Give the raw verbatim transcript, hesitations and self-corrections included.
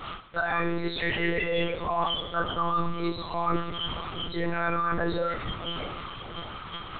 on